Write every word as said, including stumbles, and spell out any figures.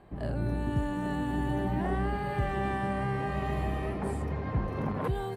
Arise.